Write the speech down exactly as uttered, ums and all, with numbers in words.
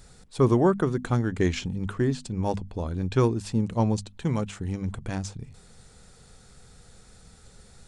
So the work of the congregation increased and multiplied until it seemed almost too much for human capacity.